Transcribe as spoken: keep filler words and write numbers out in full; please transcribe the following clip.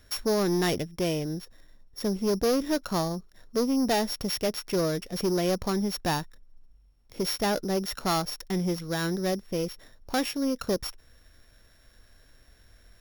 sworn knight of dames, so he obeyed her call, moving best to sketch George as he lay upon his back, his stout legs crossed and his round red face partially eclipsed